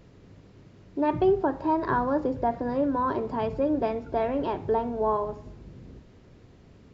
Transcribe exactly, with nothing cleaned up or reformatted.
napping for ten hours is definitely more enticing than staring at blank walls